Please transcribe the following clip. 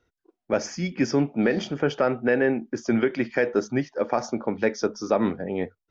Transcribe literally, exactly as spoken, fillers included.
Was Sie gesunden Menschenverstand nennen, ist in Wirklichkeit das Nicht-Erfassen komplexer Zusammenhänge.